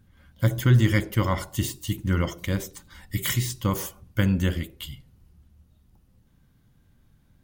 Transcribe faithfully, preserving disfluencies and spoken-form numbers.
L'actuel directeur artistique de l'orchestre est Christophe Penderecki.